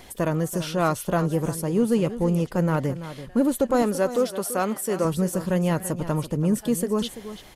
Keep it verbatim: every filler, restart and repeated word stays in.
стороны США, стран Евросоюза, Японии и Канады. Мы выступаем за то, что санкции должны сохраняться, потому что Минские соглашения